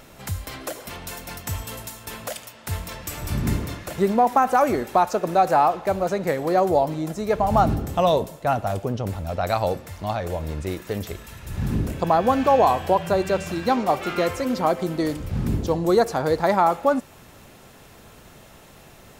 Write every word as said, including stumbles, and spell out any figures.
熒幕八爪魚八足咁多爪，今個星期會有黃言之嘅訪問。Hello， 加拿大嘅觀眾朋友大家好，我係黃言之 Finchy， 同埋溫哥華國際爵士音樂節嘅精彩片段，仲會一齊去睇下軍